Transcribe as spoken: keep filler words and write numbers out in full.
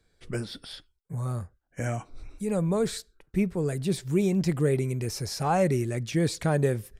business. Wow. Yeah. You know, most people like just reintegrating into society, like just kind of